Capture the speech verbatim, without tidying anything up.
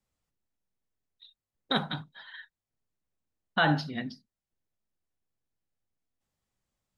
हाँ जी, हाँ जी।